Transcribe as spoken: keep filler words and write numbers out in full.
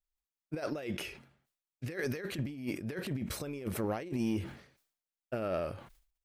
that like there there could be there could be plenty of variety uh